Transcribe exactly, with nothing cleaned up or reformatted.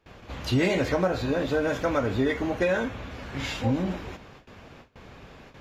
Sí, las cámaras, ¿sabes las cámaras? ¿Sí ve cómo quedan? ¿Mm?